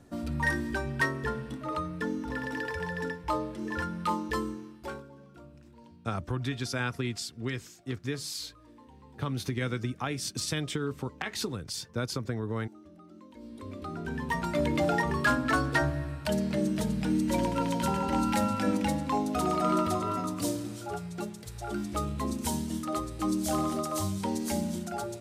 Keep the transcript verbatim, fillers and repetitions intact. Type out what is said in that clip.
Uh, prodigious athletes with, if this comes together, the ICE Center for Excellence. That's something we're going...